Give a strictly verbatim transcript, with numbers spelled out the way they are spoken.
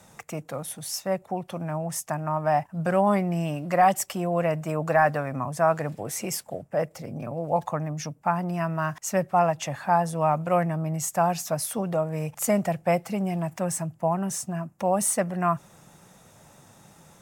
To su sve kulturne ustanove, brojni gradski uredi u gradovima u Zagrebu, u Sisku, u Petrinji, u okolnim županijama, sve palače Hazua, brojna ministarstva, sudovi, centar Petrinje, na to sam ponosna posebno.